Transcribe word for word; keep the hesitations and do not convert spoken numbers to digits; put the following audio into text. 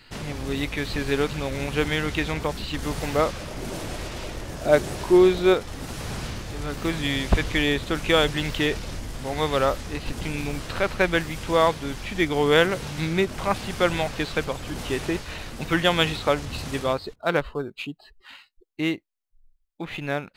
Et vous voyez que ces zélotes n'auront jamais eu l'occasion de participer au combat à cause, à cause du fait que les stalkers aient blinké. Bon bah voilà, et c'est une donc très très belle victoire de Tudegroel, mais principalement orchestrée par Tud, qui a été, on peut le dire, magistral, vu qu'il s'est débarrassé à la fois de cheat, et au final